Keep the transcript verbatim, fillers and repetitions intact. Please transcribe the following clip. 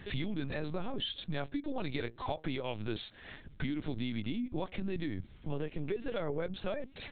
Fielden as the host. Now, if people want to get a copy of this beautiful D V D, what can they do? Well, they can visit our website,